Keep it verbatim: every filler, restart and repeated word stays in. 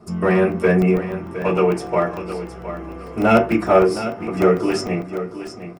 grand venue, although it's park, not because of your glistening, your glistening.